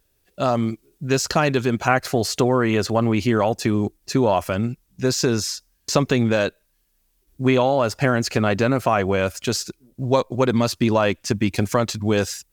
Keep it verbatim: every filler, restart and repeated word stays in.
um, this kind of impactful story is one we hear all too too often. This is something that we all as parents can identify with, just what, what it must be like to be confronted with